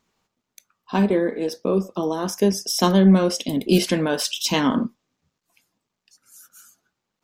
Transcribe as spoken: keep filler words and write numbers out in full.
Hyder is both Alaska's southernmost and easternmost town.